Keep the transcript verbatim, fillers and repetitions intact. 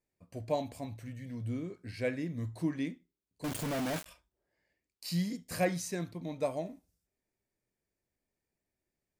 pour pas en prendre plus d'une ou deux, j'allais me coller contre ma mère, qui trahissait un peu mon daron,